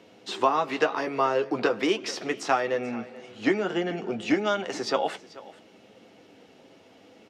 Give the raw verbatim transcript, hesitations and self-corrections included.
Es war wieder einmal unterwegs mit seinen Jüngerinnen und Jüngern. Es ist ja oft